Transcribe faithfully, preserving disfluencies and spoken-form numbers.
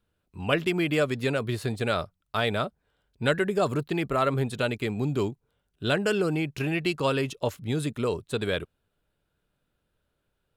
Multimedia విద్యను అభ్యసించిన ఆయన నటుడిగా వృత్తిని ప్రారంభించడానికి ముందు లండన్లోని ట్రినిటీ కాలేజ్ ఆఫ్ మ్యూజిక్లో చదివారు.